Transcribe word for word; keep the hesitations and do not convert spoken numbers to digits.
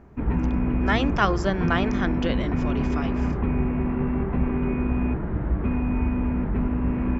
nine thousand nine hundred forty-five.